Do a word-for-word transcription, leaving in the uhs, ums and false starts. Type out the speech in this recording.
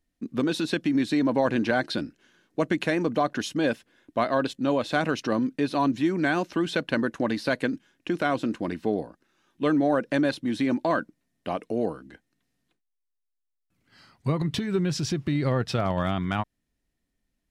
The Mississippi Museum of Art in Jackson. What Became of Doctor Smith by artist Noah Satterstrom is on view now through September twenty-second, two thousand twenty-four. Learn more at m s museum art dot org. Welcome to the Mississippi Arts Hour. I'm Malcolm.